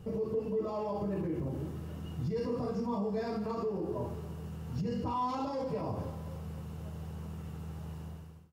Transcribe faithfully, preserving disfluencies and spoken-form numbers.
को तुम बुलाओ अपने बेटों को। ये तो तर्जुमा हो गया नदो का। ये तालो क्या है?